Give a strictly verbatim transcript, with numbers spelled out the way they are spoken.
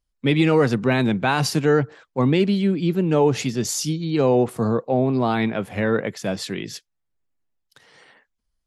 Maybe you know her as a brand ambassador, or maybe you even know she's a C E O for her own line of hair accessories.